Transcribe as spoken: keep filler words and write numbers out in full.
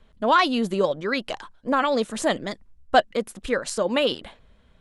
Now I use the old Eureka, not only for sentiment, but it's the purest so made.